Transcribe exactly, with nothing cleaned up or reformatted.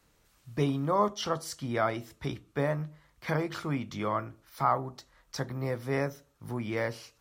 Beino Trotskïaeth peipen, cerrig llwydion, ffawd, tangnefedd, fwyell.